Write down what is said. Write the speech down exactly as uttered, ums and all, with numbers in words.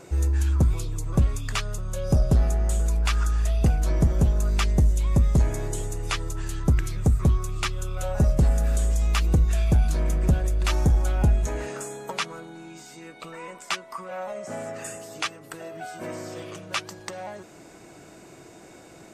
Christ, yeah, baby, yeah, second.